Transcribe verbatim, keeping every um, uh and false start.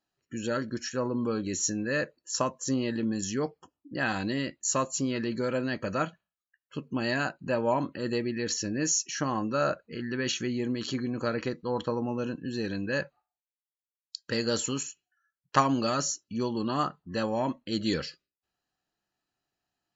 Güzel, güçlü alım bölgesinde sat sinyalimiz yok. Yani sat sinyali görene kadar tutmaya devam edebilirsiniz. Şu anda elli beş ve yirmi iki günlük hareketli ortalamaların üzerinde Pegasus tam gaz yoluna devam ediyor.